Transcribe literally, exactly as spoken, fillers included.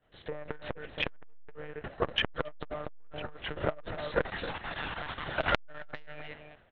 standard generated from two thousand one to two thousand six.